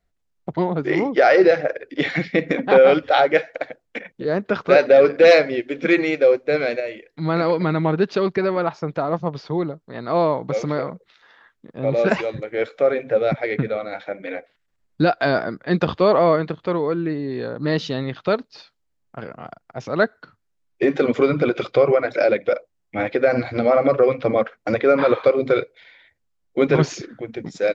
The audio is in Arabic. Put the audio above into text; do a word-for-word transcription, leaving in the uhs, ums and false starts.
إيه مظبوط. يا ايه ده؟ يعني انت قلت حاجة. يعني انت لا اختار. ده قدامي بترني، ده قدام عينيا. ما انا ما انا ما رضيتش اقول كده ولا احسن تعرفها بسهولة يعني، اه بس طب ما خ- يعني س... خلاص يلا كده، اختار انت بقى حاجة كده وانا هخمنها. لا آه، انت اختار، اه انت اختار وقول لي آه، ماشي يعني اخترت. أ- اسالك. انت المفروض انت اللي تختار وانا اسألك بقى. معنى كده ان احنا معانا مرة وانت مرة، انا كده انا اللي اختار وانت وانت اللي بص كنت بتسأل.